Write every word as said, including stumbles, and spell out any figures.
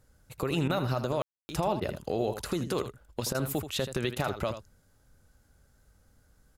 veckor innan hade varit i Italien och åkt skidor. Och sen fortsätter vi kallprat